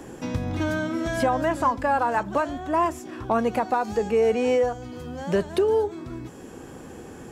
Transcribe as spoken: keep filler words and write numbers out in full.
Si on met son cœur à la bonne place, on est capable de guérir de tout.